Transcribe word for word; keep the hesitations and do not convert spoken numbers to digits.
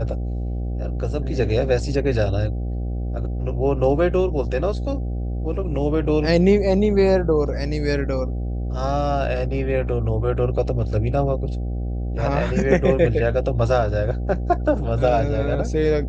था। यार गजब की जगह है, वैसी जगह जाना है। अगर वो नोवे डोर बोलते हैं ना उसको, वो लोग no way door. Any anywhere door, anywhere door. हाँ एनीवेयर डोर, नोवे डोर का तो मतलब ही ना हुआ कुछ। यार हाँ एनीवेयर डोर मिल जाएगा तो मजा आ जाएगा। मजा आ जाएगा ना। सही